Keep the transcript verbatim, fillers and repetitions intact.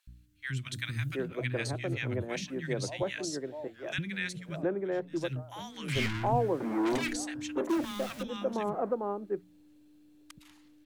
Here's what's going to happen. I'm going to ask you if you have a question. You're going to say yes. Then I'm going to ask you what. Then I'm going to ask you what. All of you, all of you, with the exception of the moms, of the moms, if